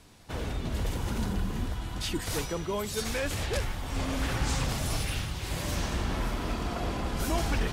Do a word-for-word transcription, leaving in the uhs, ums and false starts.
You think I'm going to miss? Open it!